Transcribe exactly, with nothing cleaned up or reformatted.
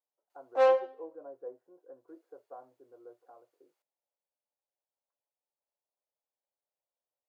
and religious organizations and groups of bands in the locality.